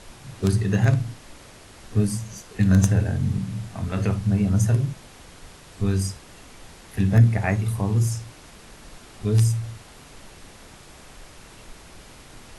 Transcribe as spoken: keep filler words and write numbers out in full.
جزء ذهب، جزء مثلا عملات رقمية مثلا، جزء في البنك عادي خالص، جزء